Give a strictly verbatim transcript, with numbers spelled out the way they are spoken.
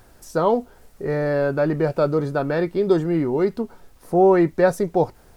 é, da Libertadores da América em dois mil e oito. Foi peça importante